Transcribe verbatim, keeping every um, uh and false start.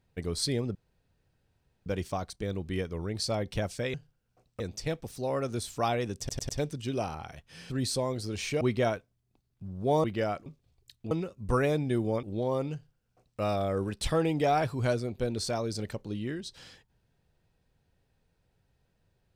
to go see him. The Betty Fox Band will be at the Ringside Cafe in Tampa, Florida this Friday, the tenth of July. Three songs of the show. We got one, we got one brand new one, one uh, returning guy who hasn't been to Sally's in a couple of years.